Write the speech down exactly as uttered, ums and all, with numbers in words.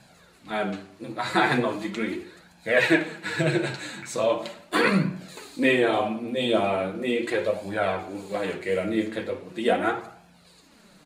I'm I have no degree. Okay? So 你啊你啊你开到不要不还有给了，你开到不对呀呢？